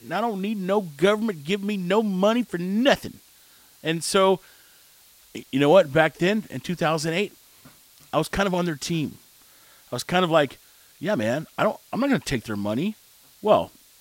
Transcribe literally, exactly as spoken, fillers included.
And I don't need no government give me no money for nothing. And so, you know what? Back then, in two thousand eight, I was kind of on their team. I was kind of like, yeah, man, I don't, I'm not going to take their money. Well,